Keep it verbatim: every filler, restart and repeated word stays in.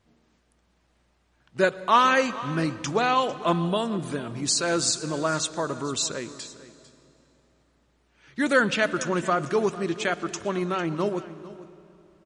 that I may dwell among them, he says in the last part of verse eight. You're there in chapter twenty-five. Go with me to chapter twenty-nine. Know what